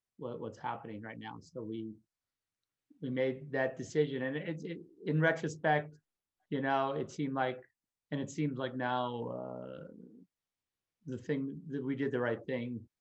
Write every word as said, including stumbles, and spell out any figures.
what, what's happening right now. So we we made that decision, and it's it, in retrospect, you know, it seemed like, and it seems like now uh, the thing that we did the right thing